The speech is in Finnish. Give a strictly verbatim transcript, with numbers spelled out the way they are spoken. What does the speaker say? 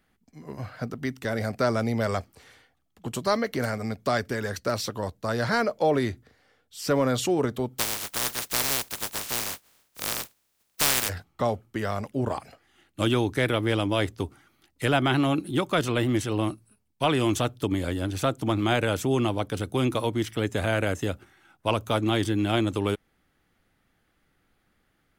häntä pitkään ihan tällä nimellä. Kutsutaan mekin häntä nyt taiteilijaksi tässä kohtaa. Ja hän oli semmoinen suuri tuttu taidekauppiaan uran. No joo, kerran vielä vaihtui. Elämähän on, jokaisella ihmisellä on paljon sattumia ja se sattumat määrää suunnan, vaikka sä kuinka opiskelet ja hääräät ja valkkaat naisen, ne aina tulee